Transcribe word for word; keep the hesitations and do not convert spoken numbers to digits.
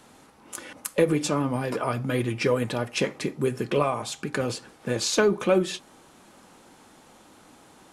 Every time I, I've made a joint, I've checked it with the glass because they're so close.